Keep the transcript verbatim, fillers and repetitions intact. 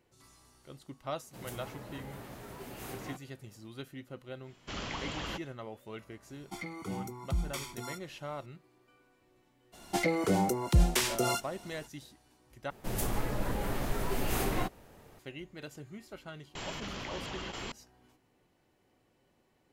ganz gut passt. Ich meine, Lasche kriegen interessiert sich jetzt nicht so sehr für die Verbrennung. Exekutiere dann aber auf Voltwechsel und macht mir damit eine Menge Schaden. Äh, weit mehr als ich gedacht habe. Verrät mir, dass er höchstwahrscheinlich offensiv ausgelegt ist.